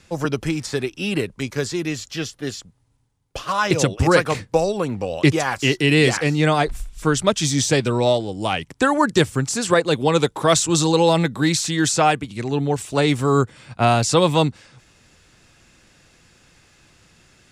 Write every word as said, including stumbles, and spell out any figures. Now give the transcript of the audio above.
over the pizza to eat it because it is just this pile. It's a brick. It's like a bowling ball. It's, yes. It, it is. Yes. And, you know, I, for as much as you say they're all alike, there were differences, right? Like one of the crusts was a little on the greasier side, but you get a little more flavor. Uh, some of them...